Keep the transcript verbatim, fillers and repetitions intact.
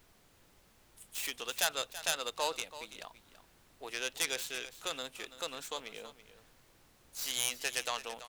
取得的战斗战斗的高点不一样。我觉得这个是更能决更能说明基因在这当中